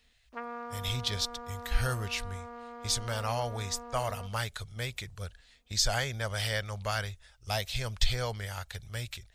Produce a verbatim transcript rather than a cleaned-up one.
And he just encouraged me. He said, man, I always thought I might could make it, but he said, I ain't never had nobody like him tell me I could make it.